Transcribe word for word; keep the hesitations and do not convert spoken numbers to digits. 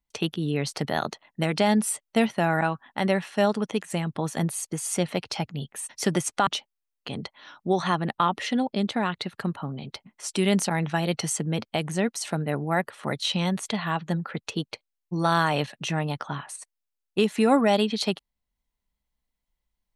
take years to build. They're dense, they're thorough, and they're filled with examples and specific techniques. So this will have an optional interactive component. Students are invited to submit excerpts from their work for a chance to have them critiqued live during a class. If you're ready to take